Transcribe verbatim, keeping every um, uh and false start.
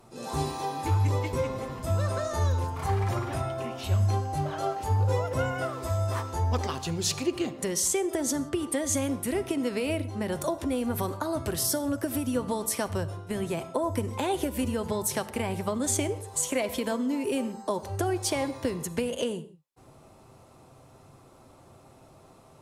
Wat laat je me schrikken? De Sint en zijn Pieten zijn druk in de weer met het opnemen van alle persoonlijke videoboodschappen. Wil jij ook een eigen videoboodschap krijgen van de Sint? Schrijf je dan nu in op toychamp punt be.